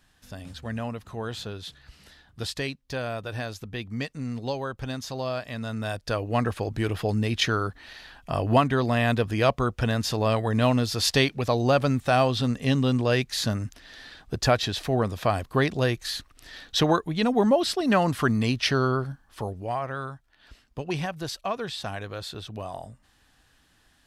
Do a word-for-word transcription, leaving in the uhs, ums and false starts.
things. We're known, of course, as the state uh, that has the big Mitten Lower Peninsula, and then that uh, wonderful, beautiful nature uh, wonderland of the Upper Peninsula. We're known as a state with eleven thousand inland lakes, and the touches four of the five Great Lakes. So we're, you know, we're mostly known for nature, for water, but we have this other side of us as well.